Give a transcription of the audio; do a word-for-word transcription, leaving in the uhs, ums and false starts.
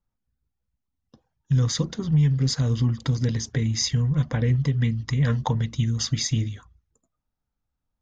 Los otros miembros adultos de la expedición aparentemente han cometido suicidio.